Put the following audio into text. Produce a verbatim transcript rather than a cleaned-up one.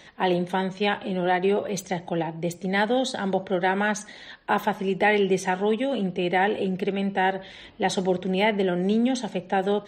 a la infancia en horario extraescolar, destinados ambos programas a facilitar el desarrollo integral e incrementar las oportunidades de los niños afectados